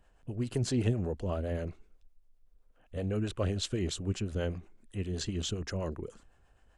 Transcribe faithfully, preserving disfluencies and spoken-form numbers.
But we can see him, replied Anne, and notice by his face which of them it is he is so charmed with.